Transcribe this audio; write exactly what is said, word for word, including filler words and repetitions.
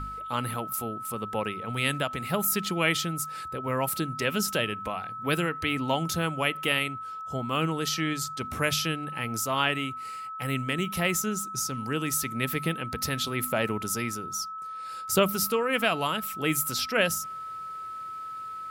unhelpful for the body, and we end up in health situations that we're often devastated by, whether it be long-term weight gain, hormonal issues, depression, anxiety, and in many cases, some really significant and potentially fatal diseases. So if the story of our life leads to stress,